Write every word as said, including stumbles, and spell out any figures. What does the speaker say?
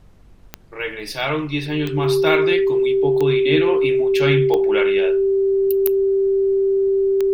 Regresaron diez años más tarde con muy poco dinero y mucha impopularidad.